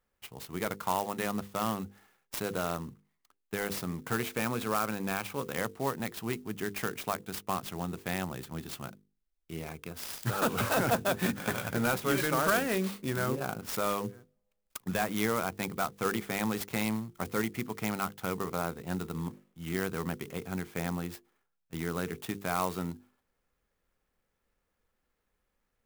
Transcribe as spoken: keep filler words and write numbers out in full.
So we got a call one day on the phone, said um, there are some Kurdish families arriving in Nashville at the airport next week. Would your church like to sponsor one of the families? And we just went, yeah, I guess so. And that's where we've been praying, you know. Yeah, so that year, I think about thirty families came, or thirty people came in October. By the end of the year, there were maybe eight hundred families. A year later, two thousand.